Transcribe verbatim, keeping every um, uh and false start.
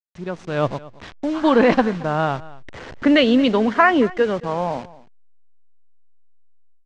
드렸어요. 홍보를 해야 된다. 근데 이미 너무 사랑이 느껴져서